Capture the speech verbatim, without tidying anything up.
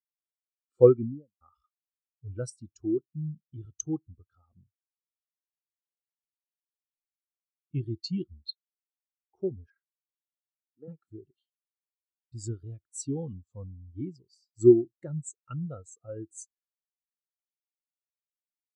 Folge mir nach und lass die Toten ihre Toten begraben. Irritierend, komisch, merkwürdig. Diese Reaktion von Jesus, so ganz anders als